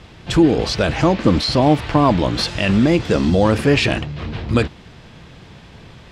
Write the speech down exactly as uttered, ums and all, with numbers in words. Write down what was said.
Tools that help them solve problems and make them more efficient.